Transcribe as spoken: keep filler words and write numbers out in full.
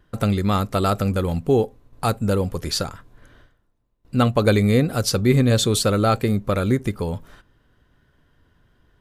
Talatang lima, talatang dalawampu at dalawamput isa. Nang pagalingin at sabihin ni Jesus sa lalaking paralitiko,